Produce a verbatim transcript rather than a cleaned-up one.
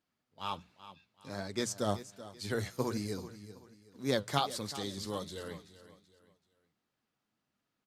Wow. Uh, against uh, Jerry Odiu. We have cops on stage as well, Jerry.